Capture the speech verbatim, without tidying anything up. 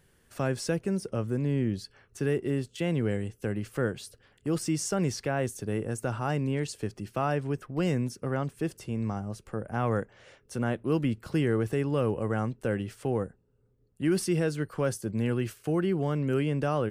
Five seconds of the news. Today is January thirty-first. You'll see sunny skies today as the high nears fifty-five with winds around fifteen miles per hour. Tonight will be clear with a low around thirty-four. U S C has requested nearly forty-one million dollars